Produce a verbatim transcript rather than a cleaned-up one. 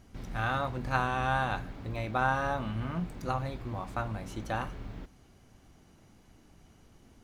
อ้าวคุณทาเป็นไงบ้างเล่าให้คุณหมอฟังหน่อยสิจ๊ะ